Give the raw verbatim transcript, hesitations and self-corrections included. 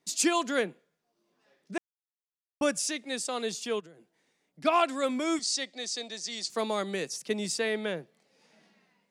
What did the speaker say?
his children. They put sickness on his children. God removes sickness and disease from our midst. Can you say amen?